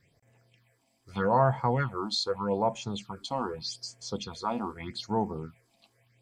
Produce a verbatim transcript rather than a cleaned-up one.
There are, however, several options for tourists, such as Eiderways Rover.